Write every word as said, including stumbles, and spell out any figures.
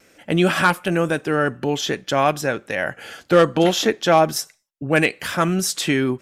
And you have to know that there are bullshit jobs out there. There are bullshit jobs when it comes to